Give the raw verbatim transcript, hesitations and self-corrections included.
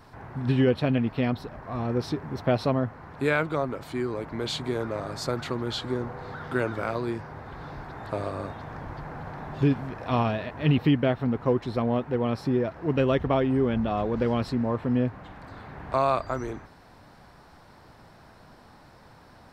Did you attend any camps uh, this this past summer? Yeah, I've gone to a few, like Michigan, uh, Central Michigan, Grand Valley. Uh, Did, uh, any feedback from the coaches on what they want to see, what they like about you, and uh, what they want to see more from you? Uh, I mean,